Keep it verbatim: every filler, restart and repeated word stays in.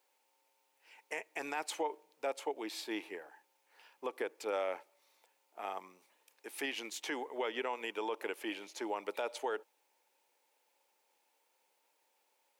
And, and that's what that's what we see here. Look at uh, um, Ephesians two. Well, you don't need to look at Ephesians two one, but that's where it